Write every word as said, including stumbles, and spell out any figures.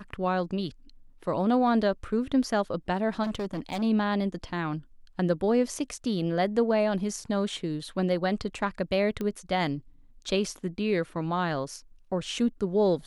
wild meat, for Onawandah proved himself a better hunter than any man in the town, and the boy of sixteen led the way on his snowshoes when they went to track a bear to its den, chase the deer for miles, or shoot the wolves